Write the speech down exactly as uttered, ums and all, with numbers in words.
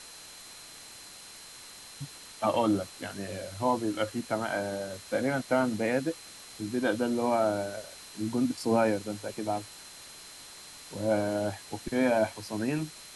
اقول لك يعني هو بيبقى فيه تم... آه، تقريبا ثمان بيادق. البدأ ده اللي هو الجندي الصغير ده انت اكيد عارف. و... وفي حصانين.